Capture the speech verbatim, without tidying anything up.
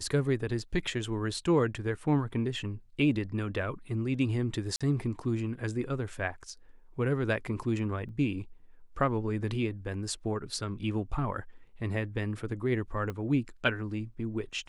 discovery that his pictures were restored to their former condition aided, no doubt, in leading him to the same conclusion as the other facts, whatever that conclusion might be, probably that he had been the sport of some evil power, and had been for the greater part of a week utterly bewitched.